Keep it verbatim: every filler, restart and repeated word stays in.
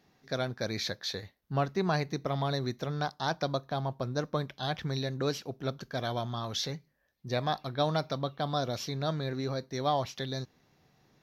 રસીકરણ કરી શકશે. મળતી માહિતી પ્રમાણે વિતરણના આ તબક્કામાં પંદર પોઈન્ટ આઠ મિલિયન ડોઝ ઉપલબ્ધ કરાવવામાં આવશે, જેમાં અગાઉના તબક્કામાં રસી ન મેળવી હોય તેવા ઓસ્ટ્રેલિયન